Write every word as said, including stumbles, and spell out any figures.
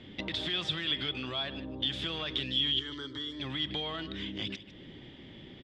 It feels really good and right. You feel like a new human being reborn.